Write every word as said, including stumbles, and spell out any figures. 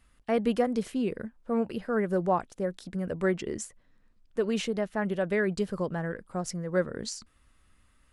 I had begun to fear, from what we heard of the watch they are keeping at the bridges, that we should have found it a very difficult matter crossing the rivers.